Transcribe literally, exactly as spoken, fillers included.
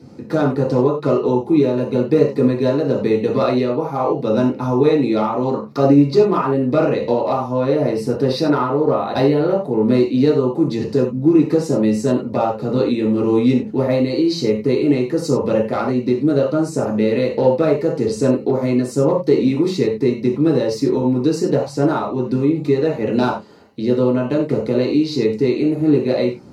kaamka Tawakkal oo ku yaala galbeedka magaalada Baydhabo ayaa waxa u badan haween iyo caruur. Khadiija Macalin Barre oo ah hooyo haysata shan caruur ah ayaa la kulmay iyadoo ku jirta guri ka samaysan baakado iyo marooyin, waxayna ii sheegtay inay ka soo barakacday degmada Qansax Dheere oo bay ka tirsan, waxayna sababta iigu sheegtay degmadaasi oo muddo saddex sano ah wadooyinkeeda xirnaa, iyadoona dhanka kale ii sheegtay in xilliga ay